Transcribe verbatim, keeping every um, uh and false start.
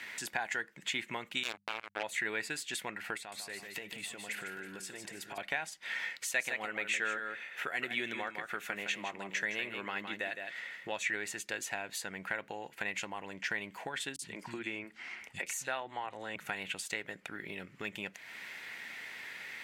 This is Patrick, the Chief Monkey of Wall Street Oasis. Just wanted to first off say thank you so much for listening to this podcast. Second, I want to make sure for any of you in the market for financial modeling training, remind you that Wall Street Oasis does have some incredible financial modeling training courses, including Excel modeling, financial statement through, you know, linking up